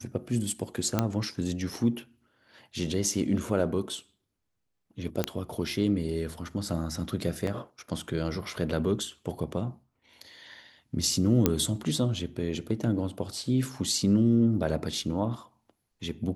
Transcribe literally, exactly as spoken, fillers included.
Je fais pas plus de sport que ça. Avant, je faisais du foot. J'ai déjà essayé une fois la boxe. J'ai pas trop accroché, mais franchement, c'est un, c'est un truc à faire. Je pense qu'un jour, je ferai de la boxe, pourquoi pas. Mais sinon, euh, sans plus, hein, j'ai pas, j'ai pas été un grand sportif. Ou sinon, bah, la patinoire. J'ai beaucoup